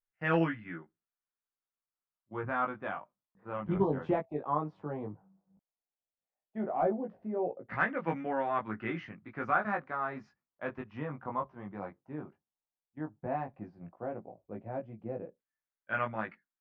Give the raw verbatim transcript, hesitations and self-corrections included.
tell you, without a doubt, that I'm People inject it on stream. Dude, I would feel kind of a moral obligation because I've had guys at the gym come up to me and be like, dude, your back is incredible. Like, how'd you get it? And I'm like,